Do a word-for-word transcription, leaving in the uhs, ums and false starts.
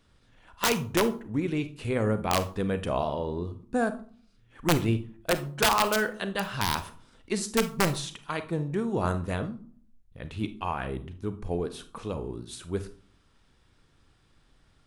I don't really care about them at all, but really a dollar and a half is the best I can do on them." And he eyed the poet's clothes with